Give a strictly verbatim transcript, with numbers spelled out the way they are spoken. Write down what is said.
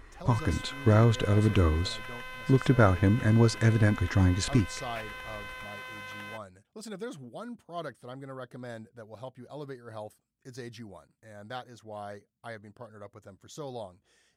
Hawkins, roused out of a doze, looked about him and was evidently trying to speak. Listen, if there's one product that I'm going to recommend that will help you elevate your health, it's A G one. And that is why I have been partnered up with them for so long.